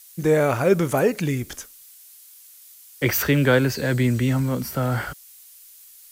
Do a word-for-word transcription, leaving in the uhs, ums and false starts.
der halbe Wald lebt. Extrem geiles Airbnb haben wir uns da